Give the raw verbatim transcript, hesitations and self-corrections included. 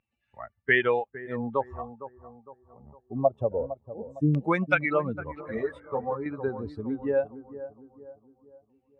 Bueno, pero, pero en Doha, un marchador, cincuenta kilómetros, que es como ir desde Sevilla